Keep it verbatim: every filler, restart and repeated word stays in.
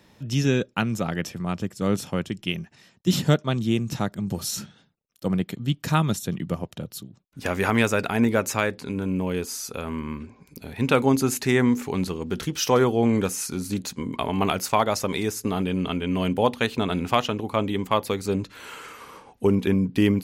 Diese Ansagethematik soll es heute gehen. Dich hört man jeden Tag im Bus. Dominik, wie kam es denn überhaupt dazu? Ja, wir haben ja seit einiger Zeit ein neues ähm, Hintergrundsystem für unsere Betriebssteuerung. Das sieht man als Fahrgast am ehesten an den, an den neuen Bordrechnern, an den Fahrscheindruckern, die im Fahrzeug sind. Und in dem